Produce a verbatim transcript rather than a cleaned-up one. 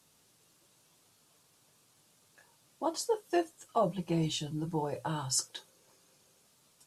"What's the fifth obligation?" the boy asked.